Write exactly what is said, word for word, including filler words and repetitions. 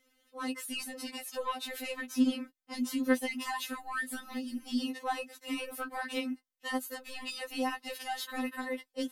Like season tickets to watch your favorite team, and two percent cash rewards on what you need, like paying for parking. That's the beauty of the Active Cash credit card. It's